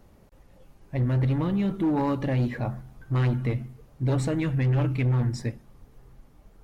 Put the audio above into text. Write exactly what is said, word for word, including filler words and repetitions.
El matrimonio tuvo otra hija, Maite, dos años menor que Montse.